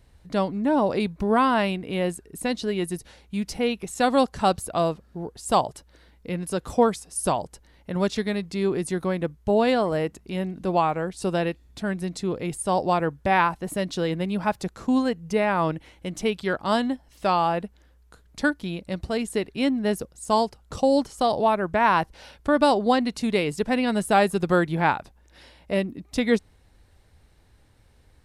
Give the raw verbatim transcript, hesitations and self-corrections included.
don't know, a brine is essentially is, is you take several cups of r- salt, and it's a coarse salt. And what you're going to do is you're going to boil it in the water so that it turns into a saltwater bath, essentially. And then you have to cool it down and take your unthawed turkey and place it in this salt, cold saltwater bath for about one to two days, depending on the size of the bird you have. And Tigger's